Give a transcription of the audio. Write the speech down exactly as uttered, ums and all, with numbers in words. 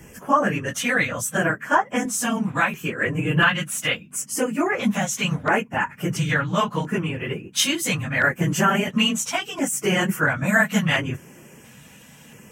Quality materials that are cut and sewn right here in the United States. So you're investing right back into your local community. Choosing American Giant means taking a stand for American manufacturing.